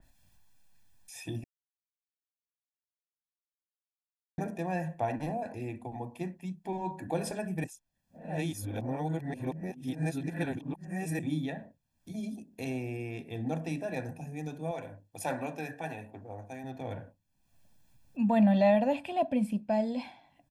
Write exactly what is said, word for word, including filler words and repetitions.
Sí, el tema de España, eh, como qué tipo, cuáles son las diferencias de islas. No me acuerdo, me dijeron que tiene sus diferentes de Sevilla y eh, el norte de Italia, donde estás viviendo tú ahora. O sea, el norte de España, disculpa, donde estás viviendo tú ahora. Bueno, la verdad es que la principal